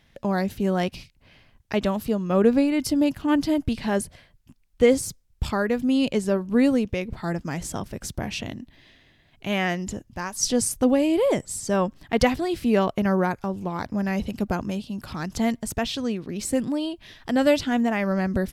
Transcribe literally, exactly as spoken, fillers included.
or I feel like I don't feel motivated to make content, because this part of me is a really big part of my self-expression. And that's just the way it is. So I definitely feel in a rut a lot when I think about making content, especially recently. Another time that I remember